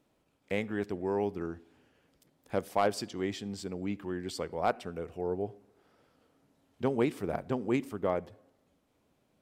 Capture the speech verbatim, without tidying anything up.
angry at the world or have five situations in a week where you're just like, well, that turned out horrible. Don't wait for that. Don't wait for God